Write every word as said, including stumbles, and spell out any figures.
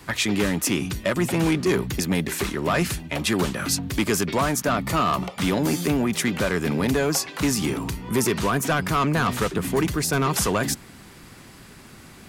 Action Guarantee. Everything we do is made to fit your life and your windows. Because at Blinds dot com, the only thing we treat better than windows is you. Visit Blinds dot com now for up to forty percent off select